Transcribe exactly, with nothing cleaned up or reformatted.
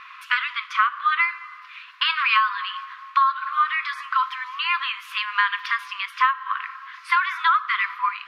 It's better than tap water? In reality, bottled water doesn't go through nearly the same amount of testing as tap water, so it is not better for you.